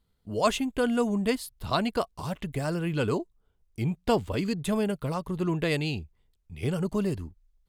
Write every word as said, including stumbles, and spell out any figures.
వాషింగ్టన్లో ఉండే స్థానిక ఆర్ట్ గ్యాలరీలలో ఇంత వైవిధ్యమైన కళాకృతలు ఉంటాయని నేను అనుకోలేదు.